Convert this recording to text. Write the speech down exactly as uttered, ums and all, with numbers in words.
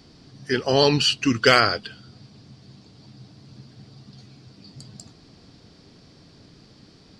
in alms to God.